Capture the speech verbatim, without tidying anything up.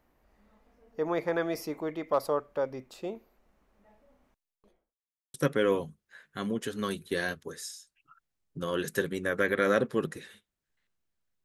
এবং এখানে আমি সিকিউরিটি পাসওয়ার্ডটা দিচ্ছি। Pero a muchos no, y ya pues no les termina de agradar porque